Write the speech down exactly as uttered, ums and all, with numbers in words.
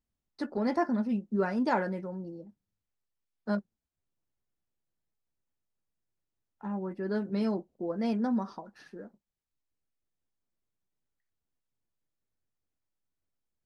就国内它可能是圆一点儿的那种米。嗯啊，我觉得没有国内那么好吃。